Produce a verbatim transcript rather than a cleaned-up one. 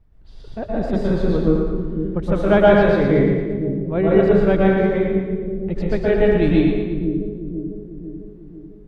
successful, but subtract as a second. Why did I subtract it? Expected three.